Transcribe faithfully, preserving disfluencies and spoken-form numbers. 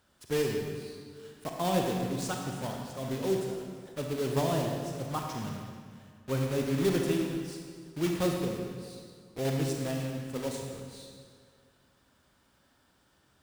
Spurious, for either to be sacrificed on the altar of the revilers of matrimony, whether they be libertines, weak husbands, or misnamed philosophers.